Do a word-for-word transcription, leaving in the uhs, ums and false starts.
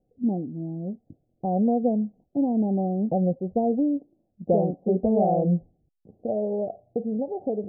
Nightmares. I'm Morgan. And I'm Emily. And this is why we don't, don't sleep alone. alone. So, if you've never heard of